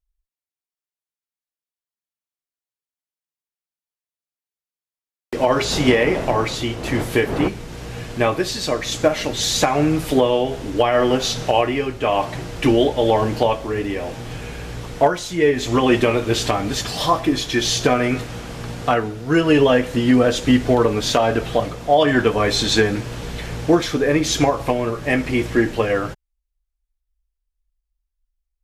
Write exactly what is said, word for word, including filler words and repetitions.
R C A R C two fifty. Now this is our special SoundFlow wireless audio dock dual alarm clock radio. R C A has really done it this time. This clock is just stunning. I really like the U S B port on the side to plug all your devices in. Works with any smartphone or M P three player.